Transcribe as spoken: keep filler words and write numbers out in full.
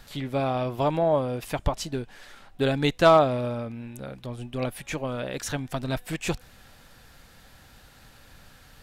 qu'il va vraiment euh, faire partie de, de la méta euh, dans, une, dans la future euh, extrême, enfin dans la future